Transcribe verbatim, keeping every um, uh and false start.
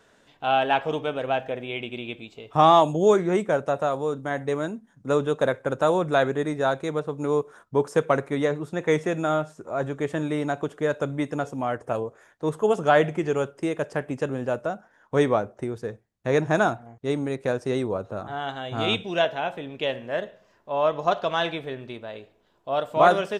लाखों रुपए बर्बाद कर दिए डिग्री के पीछे। हाँ वो यही करता था वो मैट डेमन, मतलब जो करेक्टर था वो लाइब्रेरी जाके बस अपने वो बुक से पढ़ के, या उसने कहीं से ना एजुकेशन ली ना कुछ किया, तब भी इतना स्मार्ट था वो, तो उसको बस गाइड की जरूरत थी, एक अच्छा टीचर मिल जाता, वही बात थी उसे, है ना? यही मेरे ख्याल से यही हुआ था। हाँ हाँ, हाँ। यही पूरा था फिल्म के अंदर, और बहुत कमाल की फिल्म थी भाई। और फोर्ड वर्सेस